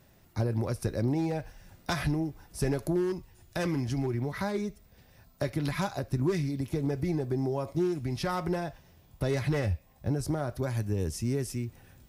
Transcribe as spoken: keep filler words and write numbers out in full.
على المؤسسة الأمنية. احنا سنكون أمن جمهوري محايد. أكل حق الوهي اللي كان ما بيننا بين مواطنين وبين شعبنا طيحناه. أنا سمعت واحد سياسي